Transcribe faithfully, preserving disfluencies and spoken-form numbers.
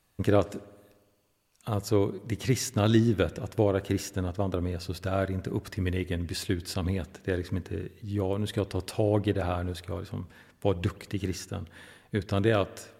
Jag tänker att alltså, det kristna livet, att vara kristen, att vandra med Jesus, det är inte upp till min egen beslutsamhet. Det är liksom inte, ja, nu ska jag ta tag i det här, nu ska jag liksom vara duktig kristen. Utan det är att